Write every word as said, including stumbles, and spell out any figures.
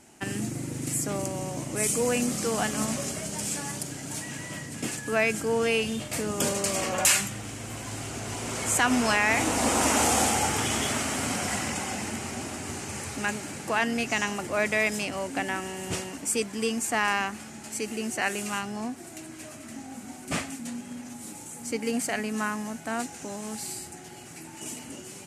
So we're going to ano we're going to somewhere. Magkuan mi kanang mag-order mi o kanang sidling sa sidling sa alimango. Sidling sa alimango tapos